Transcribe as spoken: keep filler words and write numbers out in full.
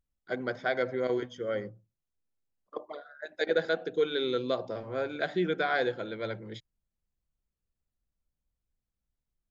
اجمد حاجه فيه هو اتش اي. طبعا انت كده خدت كل اللقطه، الاخير ده عادي، خلي بالك مش